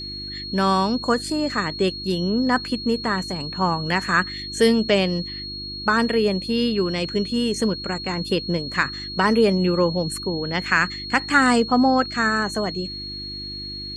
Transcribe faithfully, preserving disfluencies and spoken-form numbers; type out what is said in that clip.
น้องโคชชี่ค่ะเด็กหญิงณภิษณิตาแสงทองนะคะซึ่งเป็นบ้านเรียนที่อยู่ในพื้นที่สมุทรปราการเขตหนึ่งค่ะบ้านเรียนยูโรโฮมสคูลนะคะทักทายพ่อโมดค่ะสวัสดี